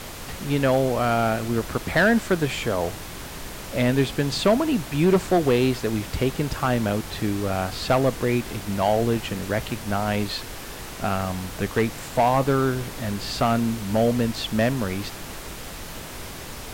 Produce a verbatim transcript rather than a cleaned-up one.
you know, uh, we were preparing for the show, and there's been so many beautiful ways that we've taken time out to uh, celebrate, acknowledge, and recognize um, the great father and son moments, memories